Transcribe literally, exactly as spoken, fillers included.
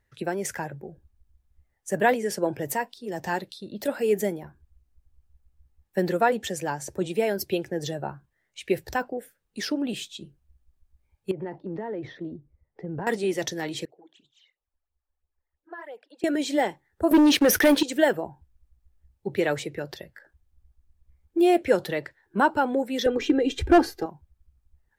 poszukiwanie skarbu. Zabrali ze sobą plecaki, latarki i trochę jedzenia. Wędrowali przez las, podziwiając piękne drzewa, śpiew ptaków i szum liści. Jednak im dalej szli, tym bardziej zaczynali się kłócić. Marek, idziemy źle, powinniśmy skręcić w lewo, upierał się Piotrek. Nie, Piotrek, mapa mówi, że musimy iść prosto.